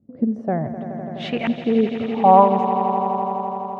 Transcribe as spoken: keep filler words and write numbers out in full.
concerned. She actually calls